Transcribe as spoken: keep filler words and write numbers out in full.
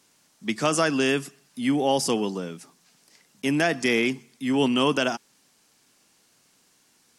Because I live, you also will live. In that day, you will know that I